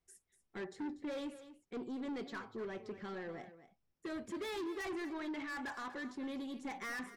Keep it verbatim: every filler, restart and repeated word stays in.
our toothpaste, and even the chalk we like to color with. So today you guys are going to have the opportunity to ask